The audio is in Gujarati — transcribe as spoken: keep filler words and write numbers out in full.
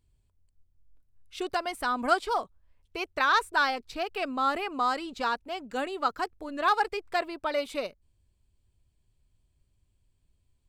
શું તમે સાંભળો છો? તે ત્રાસદાયક છે કે મારે મારી જાતને ઘણી વખત પુનરાવર્તિત કરવી પડે છે.